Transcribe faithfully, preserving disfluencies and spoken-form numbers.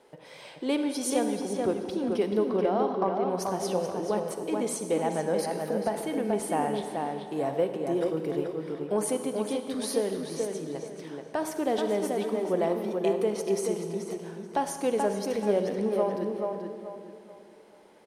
Les musiciens du groupe Pink No Color, en démonstration watts et décibels à Manosque, font passer le message, et avec des regrets. On s'est éduqué tout seul, disent-ils. Parce que la jeunesse découvre la vie et teste ses limites, parce que les industriels nous vendent